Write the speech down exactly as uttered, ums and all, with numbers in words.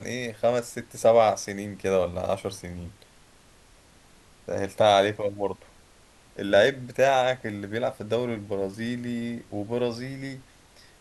ايه، خمس ست سبع سنين كده ولا عشر سنين. سهلتها عليك أهو برضه. اللعيب بتاعك اللي بيلعب في الدوري البرازيلي وبرازيلي